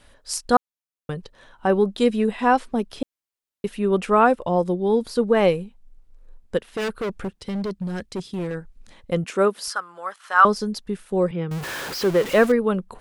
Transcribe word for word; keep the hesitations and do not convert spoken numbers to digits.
Stop a moment. I will give you half my kingdom if you will drive all the wolves away." But Ferko pretended not to hear, and drove some more thousands before him, so that everyone